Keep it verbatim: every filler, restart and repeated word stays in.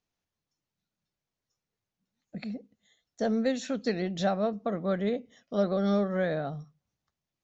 També s'utilitzava per guarir la gonorrea.